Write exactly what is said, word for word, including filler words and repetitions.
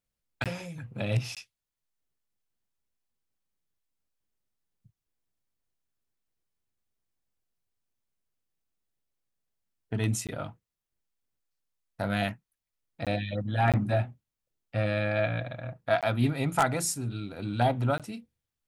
ماشي. فرنسي اه. تمام. آه، اللاعب ده آه، آه، ينفع جس اللاعب دلوقتي؟